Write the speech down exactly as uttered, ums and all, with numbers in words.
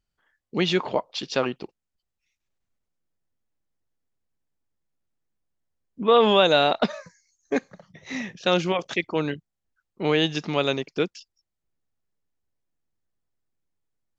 Oui, je crois, Chicharito. Bon, voilà, c'est un joueur très connu. Oui, dites-moi l'anecdote.